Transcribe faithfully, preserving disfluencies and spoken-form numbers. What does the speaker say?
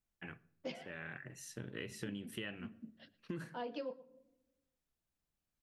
Bueno, o sea, es, es un infierno. Hay que buscar